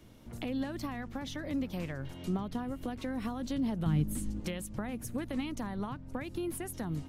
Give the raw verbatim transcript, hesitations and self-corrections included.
a low tire pressure indicator, multi-reflector halogen headlights, disc brakes with an anti-lock braking system,